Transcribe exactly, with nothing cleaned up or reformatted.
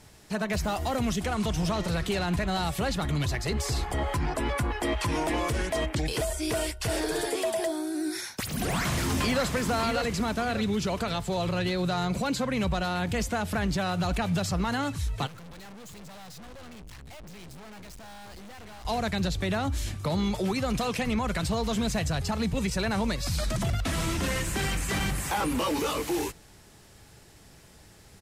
Fet aquesta hora musical amb tots vosaltres aquí a l'antena de Flashback, només èxits. I després de l'Àlex Mata arribo jo, que agafo el relleu d'en Juan Sobrino per a aquesta franja del cap de setmana per acompanyar-vos fins a les nou de la nit. Èxits durant aquesta llarga hora que ens espera, com We Don't Talk Anymore, cançó del dos mil setze, Charlie Puth i Selena Gomez. Amb Eudald Puig.